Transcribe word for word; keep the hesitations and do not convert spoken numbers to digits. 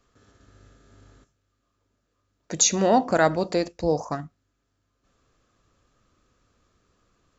почему okko работает плохо